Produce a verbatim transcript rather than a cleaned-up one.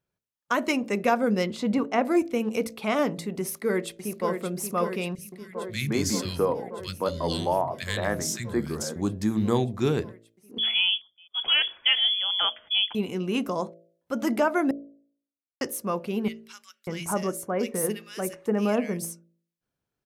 I think the government should do everything it can to discourage people from smoking. Maybe, Maybe so, so, but a law banning cigarettes would do no good. Illegal, but the government smoking in public places, in public places like cinemas, like cinemas and